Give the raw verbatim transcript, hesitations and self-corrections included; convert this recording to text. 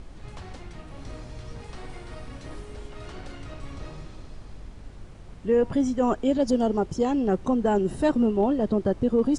Le président Iradjon Armapian condamne fermement l'attentat terroriste